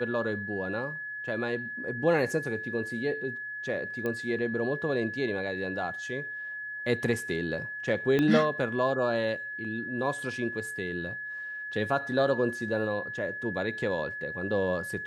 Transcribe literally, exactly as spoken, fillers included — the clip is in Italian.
per loro è buona, cioè, ma è, è buona nel senso che ti consiglie- cioè, ti consiglierebbero molto volentieri magari di andarci, è tre stelle, cioè quello per loro è il nostro cinque stelle. Cioè, infatti loro considerano, cioè tu parecchie volte, quando se